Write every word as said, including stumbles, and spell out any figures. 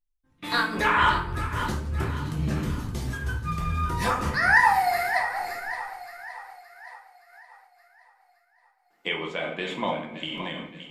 It was at this moment he knew.